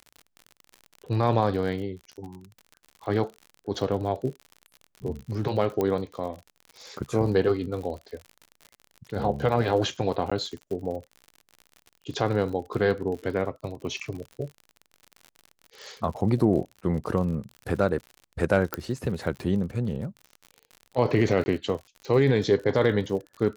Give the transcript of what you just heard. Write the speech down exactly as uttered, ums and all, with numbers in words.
동남아 여행이 좀 가격도 저렴하고 또 음, 물도 맑고 이러니까 그런 그쵸. 매력이 있는 것 같아요. 그냥 하- 어, 편하게 하고 싶은 거 다 할 수 있고 뭐 귀찮으면 뭐 그랩으로 배달 같은 것도 시켜 먹고. 아, 거기도 좀 그런 배달 앱, 배달 그 시스템이 잘 돼 있는 편이에요? 어 되게 잘 돼 있죠. 저희는 이제 배달의 민족 그